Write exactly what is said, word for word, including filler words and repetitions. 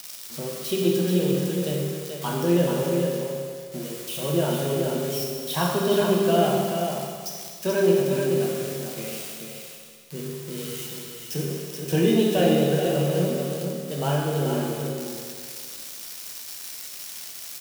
그래서 티비 들으려고 들을 때 안 들려 안 들려요. 근데 전혀 안 들려 안 들려. 자꾸 들으니까 들으니까 들으니까 들리니까 이제 말도 말도